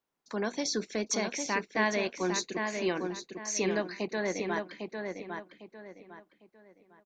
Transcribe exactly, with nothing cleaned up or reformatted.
Conoce su fecha exacta de construcción, siendo objeto de debate.